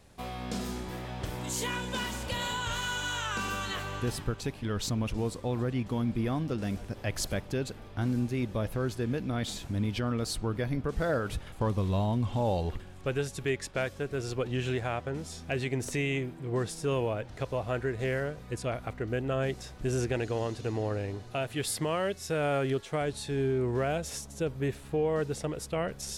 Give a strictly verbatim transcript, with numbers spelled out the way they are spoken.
This particular summit was already going beyond the length expected, and indeed by Thursday midnight, many journalists were getting prepared for the long haul. But this is to be expected. This is what usually happens. As you can see, we're still, what, a couple of hundred here. It's after midnight. This is going to go on to the morning. Uh, if you're smart, uh, you'll try to rest before the summit starts.